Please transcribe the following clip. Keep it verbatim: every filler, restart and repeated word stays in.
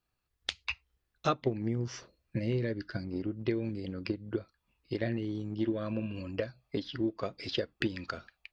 Apple mmyufu naye erabika ng'eruddewo ng'enogeddwa era n'eyingirwamu munda ekiwuka ekya ppinka.